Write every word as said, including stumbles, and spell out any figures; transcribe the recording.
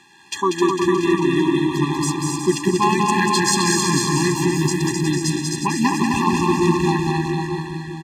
Target Premium Yoga classes, which combines exercise with mindfulness techniques, might have a positive impact.